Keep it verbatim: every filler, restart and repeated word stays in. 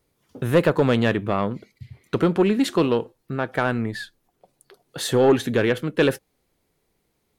δέκα κόμμα εννιά rebound, το οποίο είναι πολύ δύσκολο να κάνεις σε όλη την καριέρα. Τελευταία